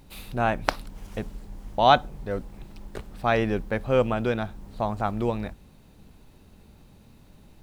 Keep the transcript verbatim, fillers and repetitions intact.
ได้ไอ้ป๊อตเดี๋ยวไฟเดี๋ยวไปเพิ่มมาด้วยนะสองสามดวงเนี่ย